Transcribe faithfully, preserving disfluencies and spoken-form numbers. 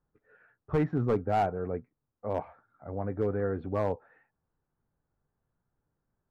places like that are like, oh, I want to go there as well.